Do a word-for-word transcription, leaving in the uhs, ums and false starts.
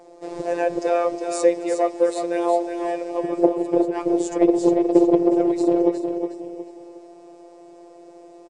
And um, the safety of our personnel and public health was not in the streets.